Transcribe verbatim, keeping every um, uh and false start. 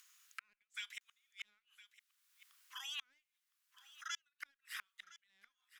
ซื้อพิมพ์วันนี้หรือยังซื้อพิมพ์รู้ไหมรู้เรื่องนั้นกลายเป็นข่าวใหญ่ไปแล้ว